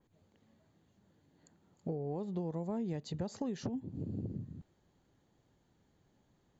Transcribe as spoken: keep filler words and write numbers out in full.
о здорово я тебя слышу